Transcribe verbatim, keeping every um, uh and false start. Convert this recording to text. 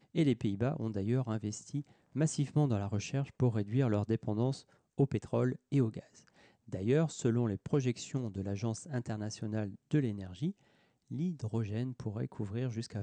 Et les Pays-Bas ont d'ailleurs investi massivement dans la recherche pour réduire leur dépendance au pétrole et au gaz. D'ailleurs, selon les projections de l'Agence internationale de l'énergie, l'hydrogène pourrait couvrir jusqu'à